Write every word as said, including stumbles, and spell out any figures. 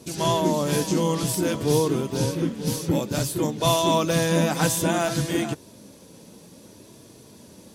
ماه جون سپرده با دست دنبال حسن میگه